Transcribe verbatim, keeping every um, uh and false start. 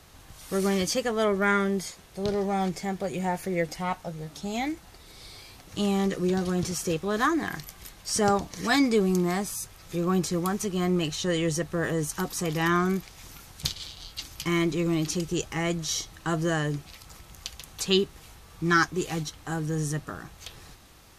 we're going to take a little round, the little round template you have for your top of your can, and we are going to staple it on there. So when doing this, you're going to once again make sure that your zipper is upside down, and you're going to take the edge of the tape, not the edge of the zipper.